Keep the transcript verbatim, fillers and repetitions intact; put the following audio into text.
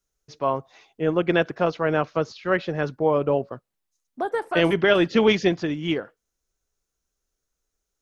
baseball. And looking at the Cubs right now, frustration has boiled over. But and we're barely two weeks into the year.